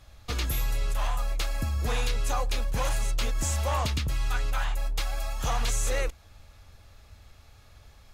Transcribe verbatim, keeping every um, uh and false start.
We ain't talking posters, get the spark. I'm a savage.